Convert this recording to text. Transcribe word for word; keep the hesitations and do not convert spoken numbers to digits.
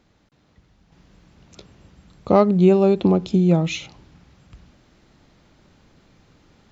как делают макияж